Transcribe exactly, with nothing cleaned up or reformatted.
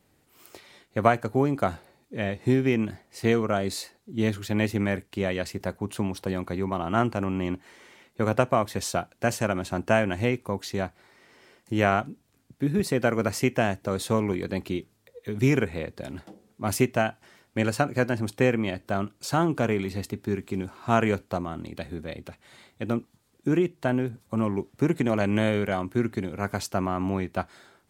Ja vaikka kuinka hyvin seuraisi Jeesuksen esimerkkiä ja sitä kutsumusta, jonka Jumala on antanut, niin joka tapauksessa tässä elämässä on täynnä heikkouksia. Ja pyhyys ei tarkoita sitä, että olisi ollut jotenkin virheetön, vaan sitä, meillä käytetään sellaista termiä, että on sankarillisesti pyrkinyt harjoittamaan niitä hyveitä. Että on yrittänyt, on ollut, pyrkinyt olemaan nöyrä, on pyrkinyt rakastamaan muita,